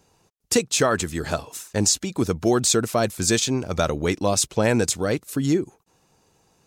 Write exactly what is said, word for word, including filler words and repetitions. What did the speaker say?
Take charge of your health and speak with a board-certified physician about a weight loss plan that's right for you.